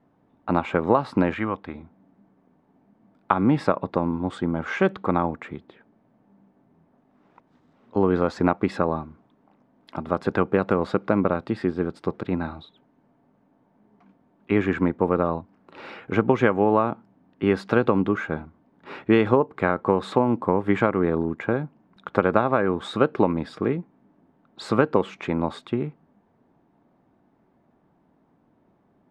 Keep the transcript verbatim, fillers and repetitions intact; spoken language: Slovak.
a naše vlastné životy. A my sa o tom musíme všetko naučiť. Louise si napísala dvadsiateho piateho septembra tisícdeväťstotrinásť. Ježiš mi povedal, že Božia vôľa je stredom duše. V jej hĺbke ako slnko vyžaruje lúče, ktoré dávajú svetlo mysli, svetosť činnosti